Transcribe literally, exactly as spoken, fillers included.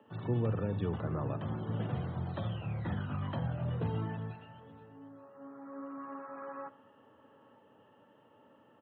Повар радиоканала.